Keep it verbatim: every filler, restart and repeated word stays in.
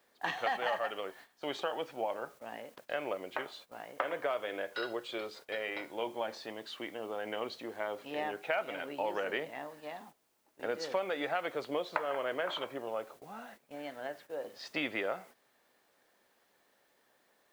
because they are hard to believe. So we start with water right. and lemon juice right. and agave nectar, which is a low glycemic sweetener that I noticed you have yeah. in your cabinet yeah, already. Yeah, yeah. And do. It's fun that you have it because most of the time when I mention it, people are like, what? Yeah, yeah, no, that's good. Stevia.